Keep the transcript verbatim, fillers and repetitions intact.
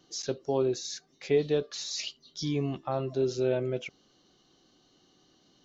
supported cadet scheme under the Metropolitan